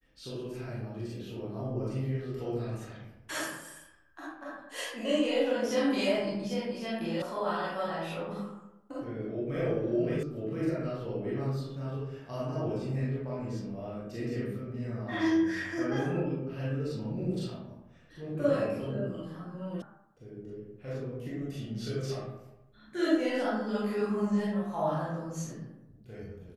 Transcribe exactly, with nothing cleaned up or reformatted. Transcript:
收收菜，然后就结束了。然后我进去就是偷他的菜。你跟爷爷说，你先别，你你先你先别偷完了以后再说。对对，我没有，我我每次我不会这样跟他说，我一般是跟他说啊，那我今天就帮你什么捡捡粪便啊什么的，还有那个牧，还有那个什么牧场嘛，是牧场对，吗？叫牧场。对对对，还有什么 Q Q 停车场。对，天上这种 Q Q 空间这种好玩的东西。对的对的。